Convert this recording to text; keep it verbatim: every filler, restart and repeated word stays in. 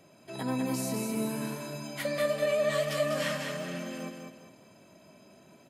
And I'm missing you.